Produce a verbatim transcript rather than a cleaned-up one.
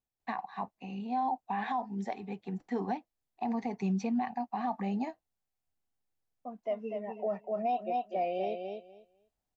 Thảo học cái ờ, khóa học dạy về kiếm thử ấy. Em có thể tìm trên mạng các khóa học đấy nhé. Ồ, tại vì là ủa, nghe nghe cái